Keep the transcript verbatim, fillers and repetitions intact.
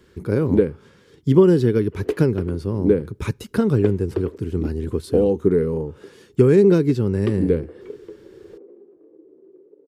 그러니까요. 네. 이번에 제가 바티칸 가면서 네. 그 바티칸 관련된 서적들을 좀 많이 읽었어요. 어, 그래요. 여행 가기 전에 네.